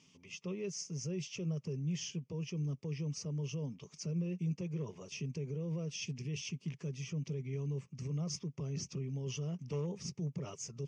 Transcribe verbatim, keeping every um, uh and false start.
To jest zejście na ten niższy poziom, na poziom samorządu. Chcemy integrować, integrować dwieście kilkadziesiąt regionów, dwunastu państw Trójmorza do współpracy, do